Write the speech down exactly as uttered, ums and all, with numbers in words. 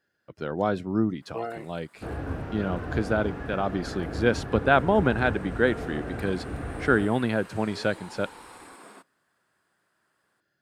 up there? Why is Rudy talking? Right. Like, you know, because that that obviously exists. But that moment had to be great for you because, sure, you only had twenty seconds. Set.